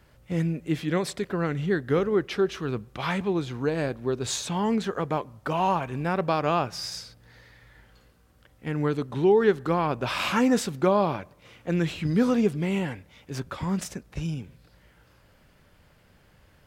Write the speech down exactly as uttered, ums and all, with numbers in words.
And if you don't stick around here, go to a church where the Bible is read, where the songs are about God and not about us, and where the glory of God, the highness of God, and the humility of man is a constant theme.